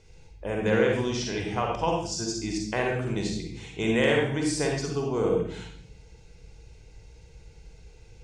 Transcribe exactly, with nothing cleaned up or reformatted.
And their evolutionary hypothesis is anachronistic in every sense of the word.